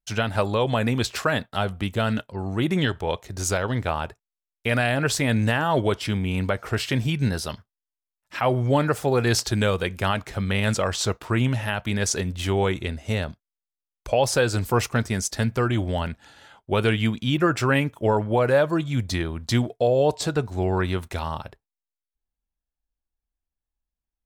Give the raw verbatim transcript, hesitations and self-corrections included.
Mister John, hello, my name is Trent. I've begun reading your book, Desiring God, and I understand now what you mean by Christian hedonism. How wonderful it is to know that God commands our supreme happiness and joy in Him. Paul says in First Corinthians ten thirty-one, whether you eat or drink or whatever you do, do all to the glory of God.